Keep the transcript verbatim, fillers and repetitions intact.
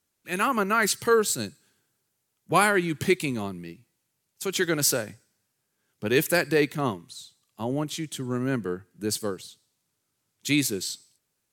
And I'm a nice person. Why are you picking on me? That's what you're going to say. But if that day comes, I want you to remember this verse. Jesus